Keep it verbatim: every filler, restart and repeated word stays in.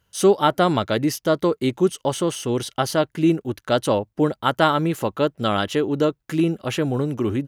so आतां म्हाका दिसता तो एकूच असो सोर्स आसा क्लीन उदकाचो पूण आतां आमी फकत नळाचें उदक क्लीन अशें म्हणून गृहीत